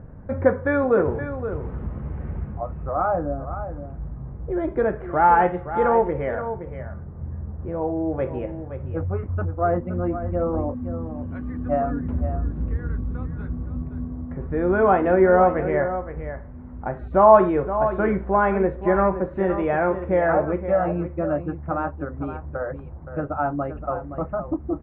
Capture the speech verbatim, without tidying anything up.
Cthulhu. Cthulhu. I'll try that. You ain't gonna try. Just get over here. Get over here. Get over here. If we surprisingly kill him, Cthulhu, I know you're over here. I saw you. I saw you flying in this general vicinity. I don't care which. I have a feeling he's gonna just come after me first, because I'm like, oh.